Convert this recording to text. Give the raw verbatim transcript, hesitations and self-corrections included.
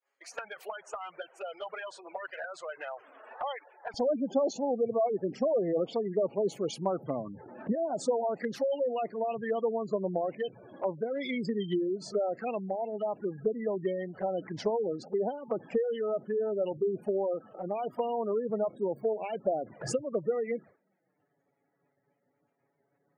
extended flight time that uh, nobody else in the market has right now. All right, and so why don't you tell us a little bit about your controller here? Looks like you've got a place for a smartphone. Yeah, so our controller, like a lot of the other ones on the market, are very easy to use, uh, kind of modeled after video game kind of controllers. We have a carrier up here that'll be for an iPhone or even up to a full iPad. Some of the very interesting